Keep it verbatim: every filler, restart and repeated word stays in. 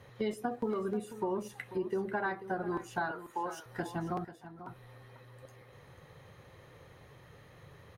És de color gris fosc i té un caràcter dorsal fosc que sembla un